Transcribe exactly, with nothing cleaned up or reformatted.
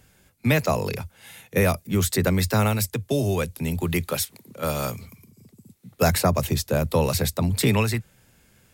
metallia. Ja just sitä, mistä hän aina sitten puhuu, että niin kuin dikkas äh, Black Sabbathista ja tollasesta. Mutta siinä oli sitten